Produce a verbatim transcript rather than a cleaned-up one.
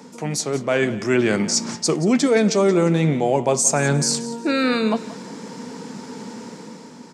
Sponsored by Brilliance. So, would you enjoy learning more about science? Hmm.